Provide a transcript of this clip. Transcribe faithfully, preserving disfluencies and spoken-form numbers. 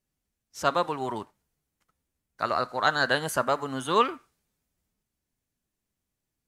sababul wurud. Kalau Al-Quran adanya sababun nuzul,